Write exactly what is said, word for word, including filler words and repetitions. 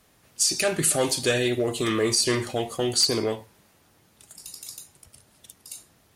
She can be found today working in mainstream Hong Kong cinema.